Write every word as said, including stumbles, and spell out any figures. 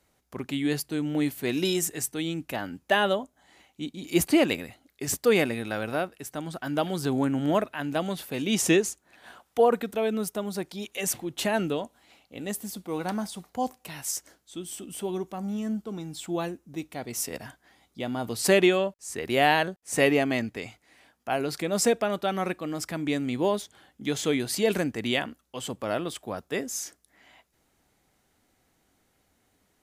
porque yo estoy muy feliz, estoy encantado y, y estoy alegre. Estoy alegre, la verdad. Estamos, andamos de buen humor, andamos felices porque otra vez nos estamos aquí escuchando en este su programa, su podcast, su, su, su agrupamiento mensual de cabecera llamado Serio, Serial, Seriamente. Para los que no sepan o todavía no reconozcan bien mi voz, yo soy Osiel Rentería, oso para los cuates.